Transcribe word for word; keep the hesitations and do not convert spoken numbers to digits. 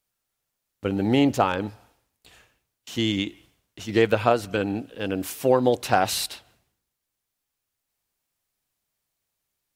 But in the meantime, he, he gave the husband an informal test.